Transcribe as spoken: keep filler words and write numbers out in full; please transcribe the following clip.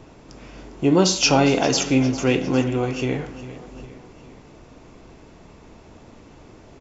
You must try Ice Cream Bread when you are here.